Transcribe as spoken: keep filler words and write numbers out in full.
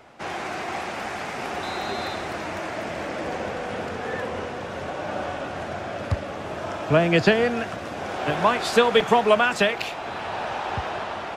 Playing it in. It might still be problematic.